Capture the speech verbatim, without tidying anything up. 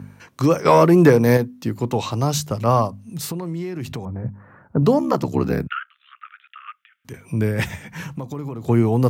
具合が悪いんだよねっていうことを話したら、その見える人がね、どんなところで誰とご飯食べてたって言って、で、まあこれこれこういう女